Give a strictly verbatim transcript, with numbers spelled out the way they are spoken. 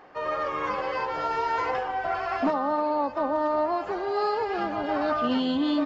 莫不是君